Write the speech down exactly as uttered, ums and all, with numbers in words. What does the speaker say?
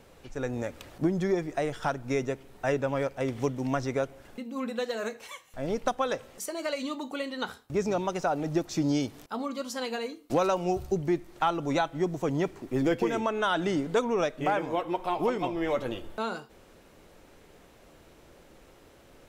ci lañ nekk buñ jógee fi ay xar géej ak ay dama yor ay voddu magique ak di duul di dajale rek ay tappale sénégalais yi ñoo bëgg ku leen di nax gis nga Macky Sall na jëkk si ñii amul jotu sénégalais yi wala mu ubbi àll bu yaatu yóbbu fa ñëpp ku ne mën naa lii déglu rek bàyyi ma wuyu ma mi woote nii